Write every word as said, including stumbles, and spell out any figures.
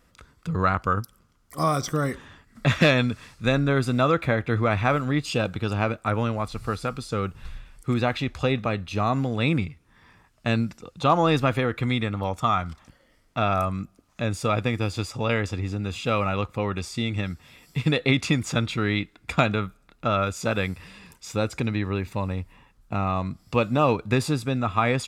the rapper. Oh, that's great. And then there's another character who I haven't reached yet because I haven't. I've only watched the first episode, who's actually played by John Mulaney, and John Mulaney is my favorite comedian of all time. Um, and so I think that's just hilarious that he's in this show, and I look forward to seeing him in an eighteenth century kind of uh, setting. So that's going to be really funny. Um, but no, this has been the highest